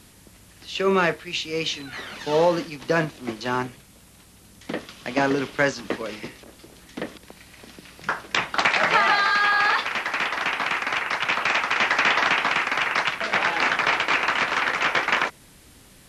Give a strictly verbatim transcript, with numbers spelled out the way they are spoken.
To show my appreciation for all that you've done for me, John, I got a little present for you.